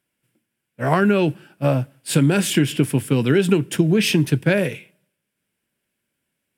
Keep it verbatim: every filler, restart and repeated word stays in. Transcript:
There are no uh, semesters to fulfill. There is no tuition to pay.